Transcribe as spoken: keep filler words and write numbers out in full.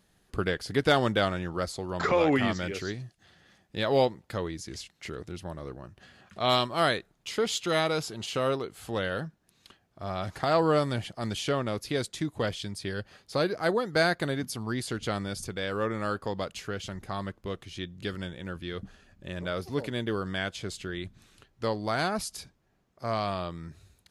predict. So get that one down on your WrestleRumble dot com entry. Yeah, well, co-easy is true. There's one other one. Um, all right, Trish Stratus and Charlotte Flair. Uh, Kyle wrote on the on the show notes. He has two questions here. So I, I went back and I did some research on this today. I wrote an article about Trish on Comic Book because she had given an interview, and I was looking into her match history. The last, um,